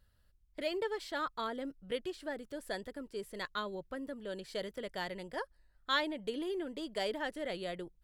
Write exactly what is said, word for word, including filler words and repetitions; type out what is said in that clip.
రెండవ షా ఆలం బ్రిటిష్ వారితో సంతకం చేసిన ఆ ఒప్పందంలోని షరతుల కారణంగా ఆయన ఢిల్లీ నుండి గైర్హాజరు అయ్యాడు.